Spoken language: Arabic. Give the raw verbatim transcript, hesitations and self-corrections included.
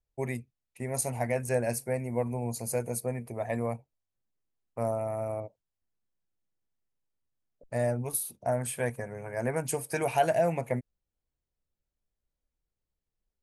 كوري. في مثلا حاجات زي الاسباني، برضو مسلسلات اسباني بتبقى حلوة. ف آه، بص انا مش فاكر، غالبا شفت له حلقة وما كملتش.